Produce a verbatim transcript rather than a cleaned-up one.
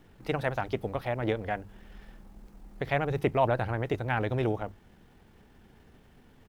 ที่ต้องใช้ภาษาอังกฤษผมก็แคสมาเยอะเหมือนกันไปแคสมาเป็นสิบรอบแล้วแต่ทำไมไม่ติดสักงานเลยก็ไม่รู้ครับ